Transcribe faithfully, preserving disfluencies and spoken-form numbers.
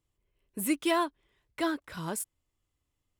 زِ کیٛاہ کانٛہہ خاص؟